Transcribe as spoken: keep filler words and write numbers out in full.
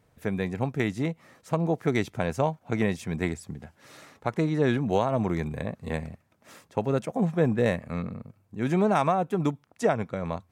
에프엠 대행진 홈페이지 선곡표 게시판에서 확인해 주시면 되겠습니다. 박대기 기자 요즘 뭐 하나 모르겠네. 예. 저보다 조금 후배인데, 음, 요즘은 아마 좀 높지 않을까요, 막.